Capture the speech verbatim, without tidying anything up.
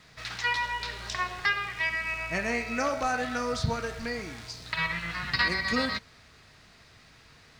And ain't nobody knows what it means, including